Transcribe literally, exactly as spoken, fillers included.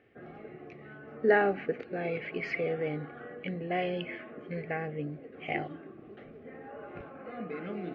Love with life is heaven, and life in loving hell.